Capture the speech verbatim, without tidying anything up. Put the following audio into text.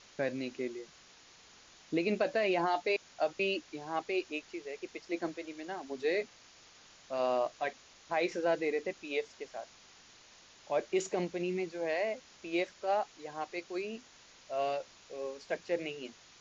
करने के लिए। लेकिन पता है यहाँ पे अभी यहाँ पे एक चीज़ है कि पिछली कंपनी में ना मुझे अट्ठाईस हज़ार दे रहे थे पीएफ के साथ, और इस कंपनी में जो है पीएफ का यहाँ पे कोई स्ट्रक्चर नहीं है।